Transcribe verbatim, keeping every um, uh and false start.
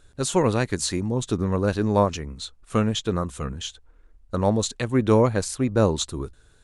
As far as I could see, most of them are let in lodgings, furnished and unfurnished, and almost every door has three bells to it.